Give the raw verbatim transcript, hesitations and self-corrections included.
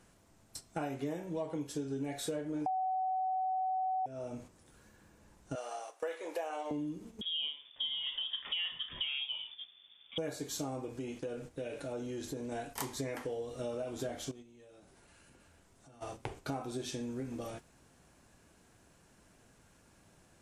Hi again, welcome to the next segment. Um, uh, breaking down classic samba beat that, that I used in that example. Uh, that was actually uh, a composition written by